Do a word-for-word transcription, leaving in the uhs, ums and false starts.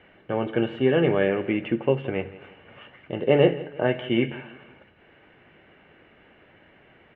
No one's going to see it anyway, it'll be too close to me. And in it, I keep